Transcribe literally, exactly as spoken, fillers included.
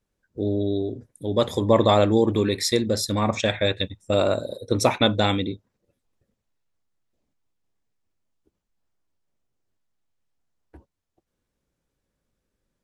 و... وبدخل برضه على الوورد والاكسل، بس ما اعرفش اي حاجه تانية، فتنصحني ابدا اعمل ايه؟